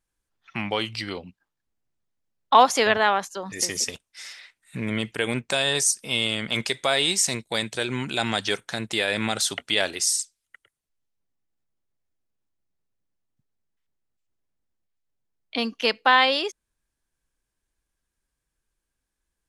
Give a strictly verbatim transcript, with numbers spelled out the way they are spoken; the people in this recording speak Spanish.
Voy yo. Oh, sí, Ah, ¿verdad? Vas tú. Sí, Sí, sí, sí. sí. Mi pregunta es, em, ¿en qué país se encuentra el- la mayor cantidad de marsupiales? ¿En qué país?